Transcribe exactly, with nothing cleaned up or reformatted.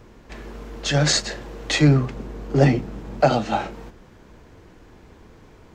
Just too late, Alva.